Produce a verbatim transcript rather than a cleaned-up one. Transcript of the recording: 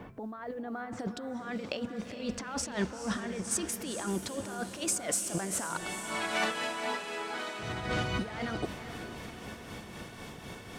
Pumalo naman sa two hundred eighty-three thousand four hundred sixty ang total cases sa bansa. Yan ang